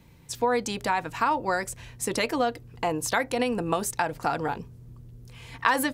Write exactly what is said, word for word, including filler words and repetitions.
for a deep dive of how it works, so take a look and start getting the most out of Cloud Run. As of